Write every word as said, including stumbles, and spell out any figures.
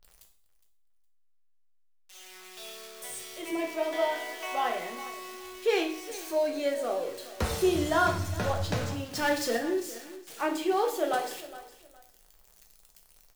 Is my brother Ryan. He is four years old. He loves watching Teen Titans, and he also likes